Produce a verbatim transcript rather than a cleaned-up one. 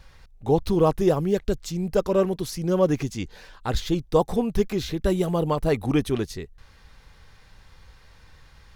গতরাতে আমি একটা চিন্তা করার মতো সিনেমা দেখেছি আর সেই তখন থেকে সেটাই আমার মাথায় ঘুরে চলেছে।